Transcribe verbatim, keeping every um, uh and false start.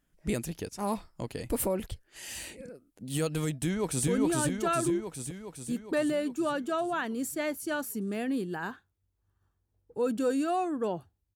Bentricket? Ja, okay. På folk. Ja, det var ju du också, du också, du också, du också, du också. Ìpele ojú ọjọ́ wà ní Celsius mẹ́rìnlá. Òjò yóò rọ̀